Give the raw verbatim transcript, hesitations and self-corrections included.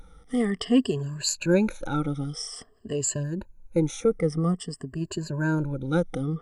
"They are taking our strength out of us," they said, and shook as much as the beaches around would let them.